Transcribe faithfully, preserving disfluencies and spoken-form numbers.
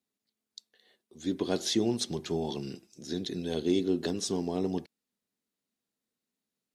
Vibrationsmotoren sind in der Regel ganz normale Motoren.